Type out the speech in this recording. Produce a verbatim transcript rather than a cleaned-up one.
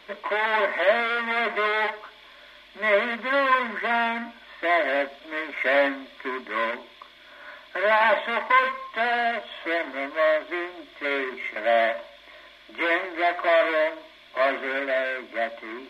kórhely vagyok, négy rózsán szeretni sem tudok. Rászokott a szemem az intésre, gyenge karom az ölelgeti.